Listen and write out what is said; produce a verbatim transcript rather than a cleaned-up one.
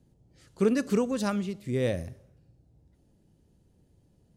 그런데 그러고 잠시 뒤에